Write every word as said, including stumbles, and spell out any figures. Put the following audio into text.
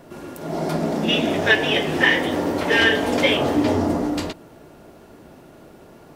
He's on the inside. Third state.